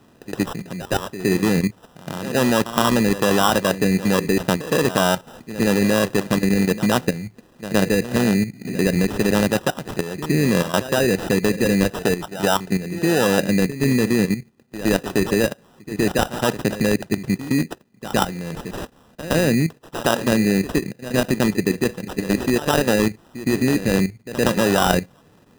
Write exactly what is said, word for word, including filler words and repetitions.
adopted in. Uh, or more commonly for a lot of us, and it's more based on protocol, you know, we know if there's something in that's nothing. You know, there's pain, they gotta make sure they don't have a doctor, a tumor, arthritis, so they get an X-ray docking the door, and then in the room, the X-ray there. So that helps us make the complete diagnosis. And start trying to, and that becomes a big difference. If you see a thyroid, you have new pain, they don't know why.